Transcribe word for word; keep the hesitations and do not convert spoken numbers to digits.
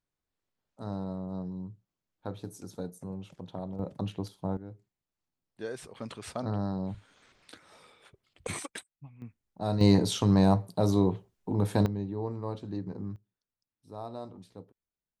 Ähm, habe ich jetzt, das war jetzt nur eine spontane Anschlussfrage. Der ist auch interessant. Äh, ah, nee, ist schon mehr. Also ungefähr eine Million Leute leben im Saarland und ich glaube,